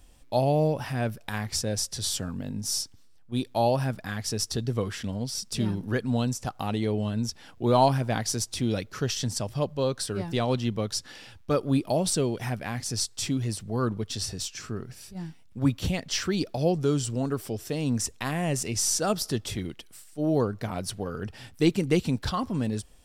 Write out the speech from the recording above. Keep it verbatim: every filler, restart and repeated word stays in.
all have access to sermons. We all have access to devotionals, to yeah. written ones, to audio ones. We all have access to like Christian self-help books or yeah. theology books, but we also have access to his word, which is his truth. Yeah. We can't treat all those wonderful things as a substitute for God's word. They can they can complement his